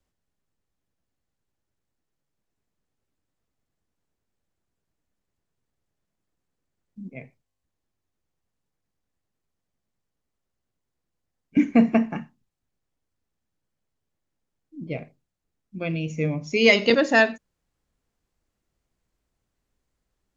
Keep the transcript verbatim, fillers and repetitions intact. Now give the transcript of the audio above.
Bien. Ya, buenísimo. Sí, hay que empezar.